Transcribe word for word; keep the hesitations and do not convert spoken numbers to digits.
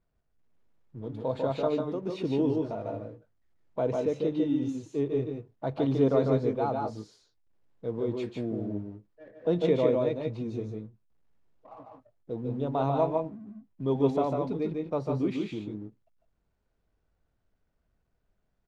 Muito forte. Eu achava ele todo estiloso, cara. Parecia aqueles, aqueles heróis renegados. Eu vou, tipo, anti-herói, né, que dizem. Eu me amarrava, eu gostava muito dele por causa do estilo.